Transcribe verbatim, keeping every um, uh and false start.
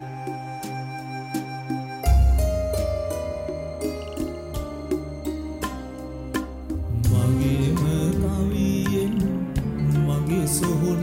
Mage